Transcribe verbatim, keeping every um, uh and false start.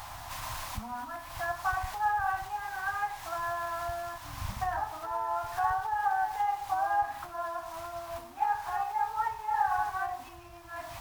Мамочка пошла, не нашла, заплакала, ты пошла.